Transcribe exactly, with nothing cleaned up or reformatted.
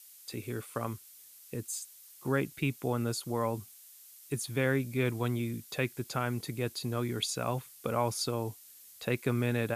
to hear from. It's great people in this world. It's very good when you take the time to get to know yourself, but also take a minute